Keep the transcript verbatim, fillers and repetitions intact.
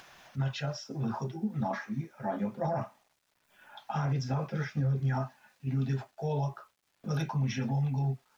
на час виходу нашої радіопрограми. А від завтрашнього дня люди в Колок, Великому Жілонгу,